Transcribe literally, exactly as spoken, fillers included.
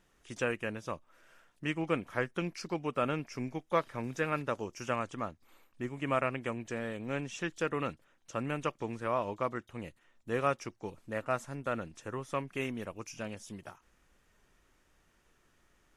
기자회견에서 미국은 갈등 추구보다는 중국과 경쟁한다고 주장하지만 미국이 말하는 경쟁은 실제로는 전면적 봉쇄와 억압을 통해 내가 죽고 내가 산다는 제로섬 게임이라고 주장했습니다.